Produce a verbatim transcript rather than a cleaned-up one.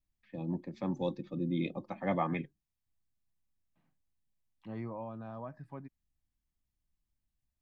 يعني ممكن فاهم في وقت الفاضي دي اكتر حاجه بعملها. ايوه اه، انا وقت فاضي